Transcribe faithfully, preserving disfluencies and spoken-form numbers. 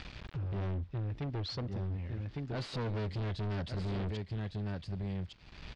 Yeah. And I think there's something yeah. there. And I think that's survey connecting that to the beginning. Survey connecting that to the beginning of